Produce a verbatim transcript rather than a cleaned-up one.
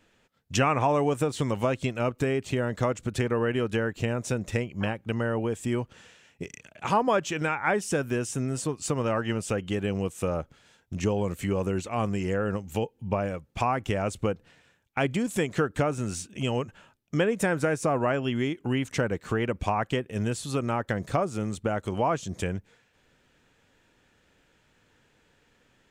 John Haller with us from the Viking Update here on Couch Potato Radio. Derek Hansen, Tank McNamara with you. How much, and I said this, and this is some of the arguments I get in with uh, Joel and a few others on the air and by a podcast, but I do think Kirk Cousins, you know, many times I saw Riley Reiff try to create a pocket, and this was a knock on Cousins back with Washington.